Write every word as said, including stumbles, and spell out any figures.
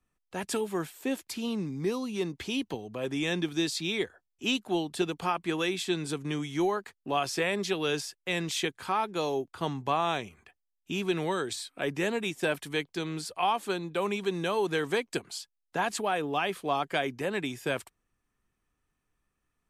That's over fifteen million people by the end of this year, equal to the populations of New York, Los Angeles, and Chicago combined. Even worse, identity theft victims often don't even know they're victims. That's why LifeLock Identity Theft